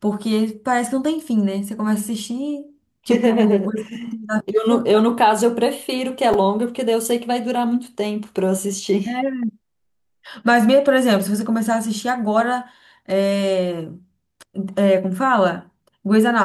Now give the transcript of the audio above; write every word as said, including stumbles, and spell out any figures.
Porque parece que não tem fim, né? Você começa a assistir, tipo, Eu, no, eu, no caso, eu prefiro que é longa, porque daí eu sei que vai durar muito tempo para eu assistir. mas mesmo, por exemplo, se você começar a assistir agora, é, é, como fala? Grey's